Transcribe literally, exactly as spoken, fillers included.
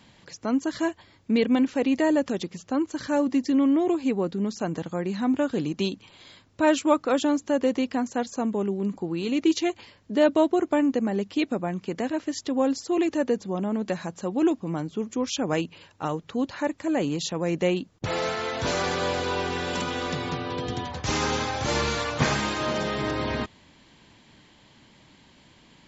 پاکستان څخه میرمن فریده له تاجکستان څخه او د ځینو نورو هیوادونو سندرغاړي هم راغلي دي. پژواک اژانس ته د دې کنسرت سمبالونکو ویلي دي چې د بابر بند د ملکي په بند کې دغه فستیوال سولې ته د ځوانانو د هڅولو په منظور جوړ شوی او تود هرکلی یې شوی دی.